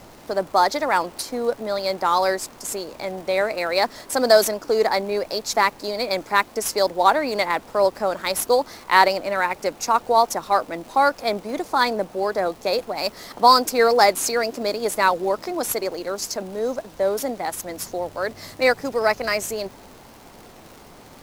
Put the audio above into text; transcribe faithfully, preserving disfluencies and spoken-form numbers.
with a budget around two million dollars to see in their area. Some of those include a new H V A C unit and practice field water unit at Pearl Cone High School, adding an interactive chalk wall to Hartman Park, and beautifying the Bordeaux Gateway. A volunteer-led steering committee is now working with city leaders to move those investments forward. Mayor Cooper recognized the